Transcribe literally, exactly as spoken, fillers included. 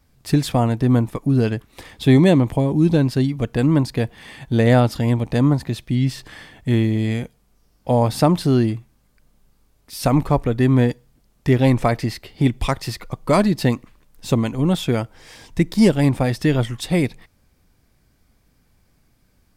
tilsvarende det, man får ud af det. Så jo mere man prøver at uddanne sig i, hvordan man skal lære at træne, hvordan man skal spise, øh, og samtidig sammenkobler det med det rent faktisk helt praktisk at gøre de ting, som man undersøger, det giver rent faktisk det resultat,